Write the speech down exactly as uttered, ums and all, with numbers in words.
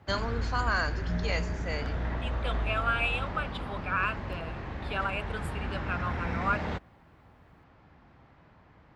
Não ouvi falar. Do que que é essa série? Então, ela é uma advogada que ela é transferida pra Nova York